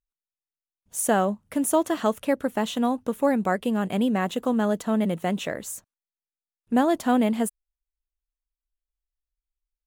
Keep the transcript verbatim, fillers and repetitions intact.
So, consult a healthcare professional before embarking on any magical melatonin adventures. Melatonin has